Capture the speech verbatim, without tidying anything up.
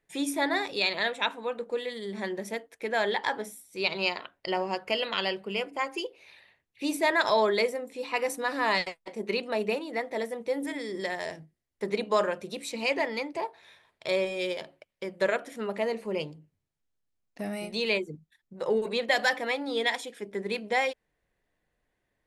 في سنة يعني أنا مش عارفة برضو كل الهندسات كده ولا لأ، بس يعني لو هتكلم على الكلية بتاعتي، في سنة اه لازم في حاجة اسمها تدريب ميداني. ده انت لازم تنزل آه، تدريب بره، تجيب شهادة ان انت آه، اتدربت في المكان الفلاني. تمام. دي لازم. ب- وبيبدأ بقى كمان يناقشك في التدريب ده،